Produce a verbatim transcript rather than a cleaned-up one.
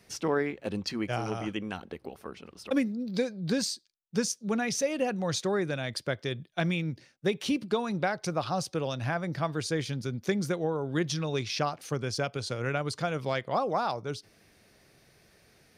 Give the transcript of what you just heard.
story, and in two weeks uh, it will be the not Dick Wolf version of the story. I mean, the, this this when I say it had more story than I expected, I mean they keep going back to the hospital and having conversations and things that were originally shot for this episode, and I was kind of like, oh wow, there's